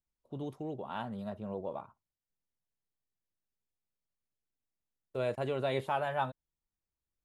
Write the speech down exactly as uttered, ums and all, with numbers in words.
孤独图书馆，你应该听说过吧？对，它就是在一沙滩上。